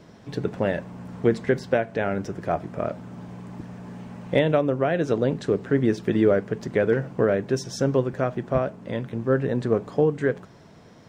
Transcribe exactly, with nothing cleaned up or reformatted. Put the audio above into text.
to the plant, which drips back down into the coffee pot. And on the right is a link to a previous video I put together where I disassemble the coffee pot and convert it into a cold drip